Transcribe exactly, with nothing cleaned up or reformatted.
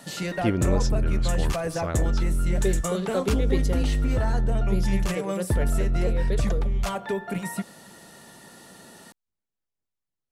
Even listened to the scornful silence.